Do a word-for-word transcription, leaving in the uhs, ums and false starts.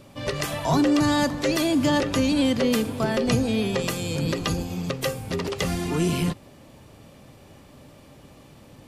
ओनाते गतेरे पाले